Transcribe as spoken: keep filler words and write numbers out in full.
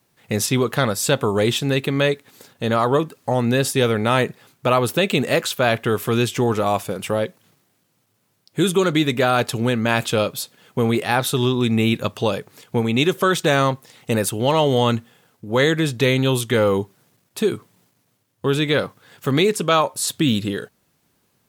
and see what kind of separation they can make. You know, I wrote on this the other night, but I was thinking X factor for this Georgia offense, right? Who's going to be the guy to win matchups when we absolutely need a play? When we need a first down and it's one-on-one, where does Daniels go to? Where does he go? For me, it's about speed here.